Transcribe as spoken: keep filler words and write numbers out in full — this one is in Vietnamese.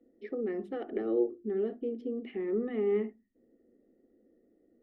Không đáng sợ đâu, nó là phim trinh thám mà.